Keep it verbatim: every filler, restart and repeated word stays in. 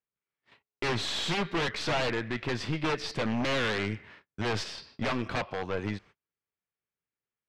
is super excited because he gets to marry this young couple that he's